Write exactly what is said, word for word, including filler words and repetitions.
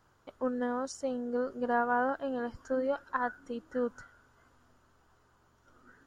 Un nuevo single grabado en el estudio Attitude.